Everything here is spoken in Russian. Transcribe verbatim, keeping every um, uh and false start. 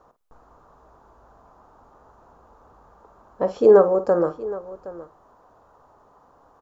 афина вот она